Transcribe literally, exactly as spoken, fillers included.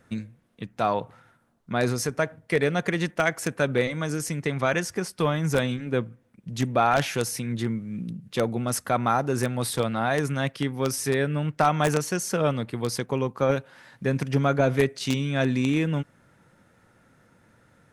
e tal. Mas você tá querendo acreditar que você tá bem, mas assim, tem várias questões ainda de baixo, assim, de, de algumas camadas emocionais, né, que você não tá mais acessando, que você colocou dentro de uma gavetinha ali, não